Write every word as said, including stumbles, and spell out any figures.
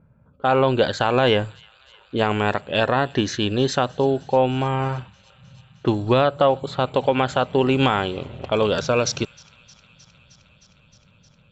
Kalau nggak salah ya, yang merek Era di sini satu koma dua atau satu koma satu lima ya, kalau nggak salah segitu.